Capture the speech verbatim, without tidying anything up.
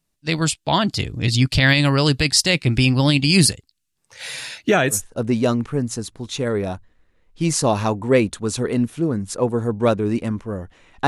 they respond to, is you carrying a really big stick and being willing to use it. Yeah, it's of the young Princess Pulcheria. He saw how great was her influence over her brother, the Emperor,